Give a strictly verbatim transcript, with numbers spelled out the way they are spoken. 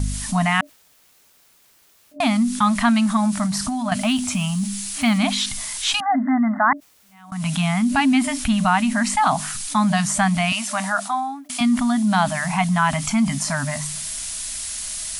When asked on coming home from school at eighteen, finished, she had been invited now and again by Missus Peabody herself on those Sundays when her own invalid mother had not attended service.